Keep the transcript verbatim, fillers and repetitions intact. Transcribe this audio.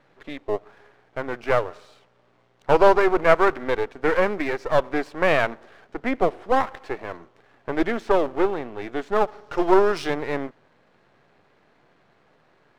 people, and they're jealous. Although they would never admit it, they're envious of this man. The people flock to him, and they do so willingly. There's no coercion in